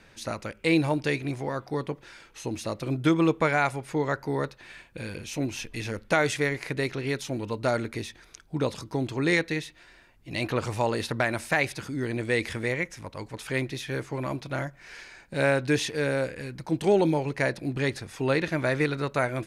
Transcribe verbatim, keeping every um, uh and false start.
Staat er één handtekening voor akkoord op, soms staat er een dubbele paragraaf op voor akkoord. Uh, soms is er thuiswerk gedeclareerd zonder dat duidelijk is hoe dat gecontroleerd is. In enkele gevallen is er bijna vijftig uur in de week gewerkt, wat ook wat vreemd is uh, voor een ambtenaar. Uh, dus uh, de controlemogelijkheid ontbreekt volledig en wij willen dat daar een